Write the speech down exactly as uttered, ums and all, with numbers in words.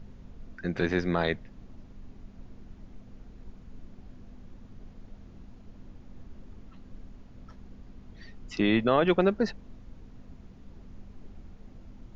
Entonces Smite. Sí, no, yo cuando empecé